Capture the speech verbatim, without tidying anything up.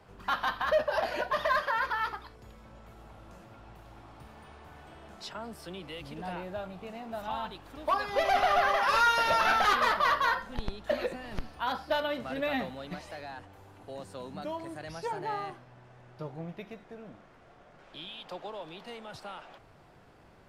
チャンスにできるか。レーダー見てねえんだな。クロスが枠に行きません。明日の一面と思いましたが、コースをうまく消されましたね。どこ見て蹴ってるの？いいところを見ていました。